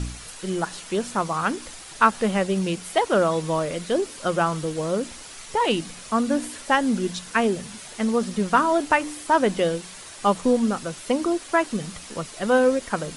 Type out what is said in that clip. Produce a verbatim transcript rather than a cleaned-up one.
illustrious savant, after having made several voyages around the world, died on the Sandwich Islands and was devoured by savages, of whom not a single fragment was ever recovered.